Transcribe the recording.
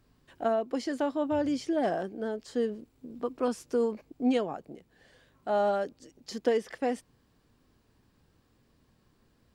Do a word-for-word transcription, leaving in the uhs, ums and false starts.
bo się zachowali źle, znaczy po prostu nieładnie. Czy to jest kwestia